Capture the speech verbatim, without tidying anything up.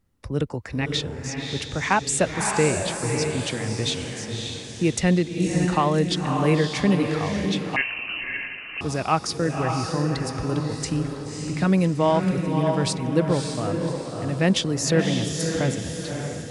political connections, which perhaps set the stage for his future ambitions. He attended Eton College and later Trinity College. It was at Oxford where he honed his political teeth, becoming involved with the University Liberal Club and eventually serving as its president.